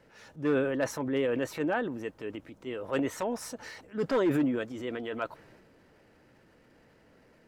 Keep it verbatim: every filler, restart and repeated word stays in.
de l'Assemblée nationale. Vous êtes député Renaissance. Le temps est venu, hein, disait Emmanuel Macron.